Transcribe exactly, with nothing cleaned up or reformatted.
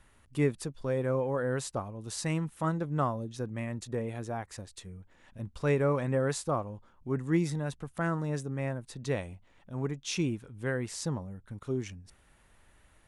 Give to Plato or Aristotle the same fund of knowledge that man today has access to, and Plato and Aristotle would reason as profoundly as the man of today and would achieve very similar conclusions.